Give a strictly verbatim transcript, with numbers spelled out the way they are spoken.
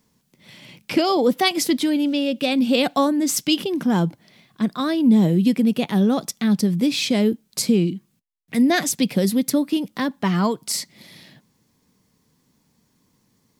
Cool. Well, thanks for joining me again here on the Speaking Club. And I know you're going to get a lot out of this show too. And that's because we're talking about